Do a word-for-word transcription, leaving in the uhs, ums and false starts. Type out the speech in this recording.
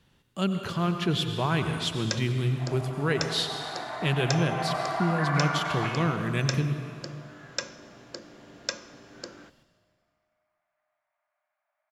unconscious bias when dealing with race, and admits he has much to learn and can